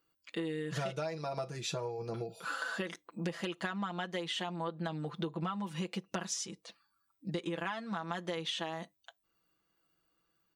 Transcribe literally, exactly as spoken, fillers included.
ועדיין מעמד האישה הוא נמוך. בחלקם מעמד האישה מאוד נמוך, דוגמה מובהקת פרסית. באיראן מעמד האישה